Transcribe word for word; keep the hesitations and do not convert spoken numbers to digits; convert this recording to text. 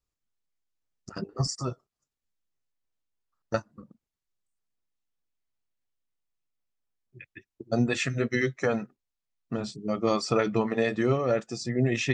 Yani nasıl ben de şimdi büyükken mesela Galatasaray domine ediyor. Ertesi günü işe